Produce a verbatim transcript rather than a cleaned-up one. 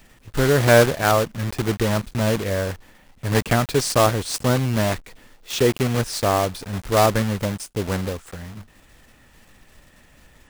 He put her head out into the damp night air, and the Countess saw her slim neck shaking with sobs and throbbing against the window frame.